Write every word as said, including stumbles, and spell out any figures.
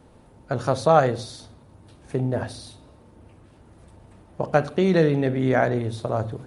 الخصائص في الناس. وقد قيل للنبي عليه الصلاة